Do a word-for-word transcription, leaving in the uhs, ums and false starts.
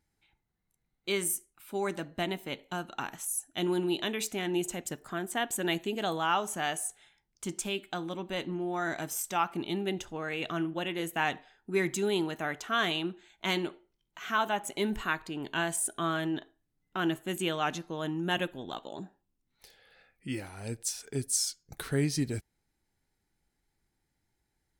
is for the benefit of us. And when we understand these types of concepts, then I think it allows us to take a little bit more of stock and inventory on what it is that we're doing with our time and how that's impacting us on on a physiological and medical level. Yeah, it's it's crazy to